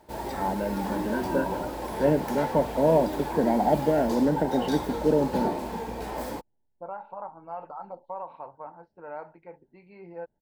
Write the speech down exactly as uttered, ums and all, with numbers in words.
على المدرسة. فاهم ده فرح اه شفت الألعاب بقى، ولا أنت ما كانش ليك في الكورة وأنت؟ انت رايح فرح النهارده؟ عندك فرح حرفيا. حصه الالعاب دي كانت بتيجي هي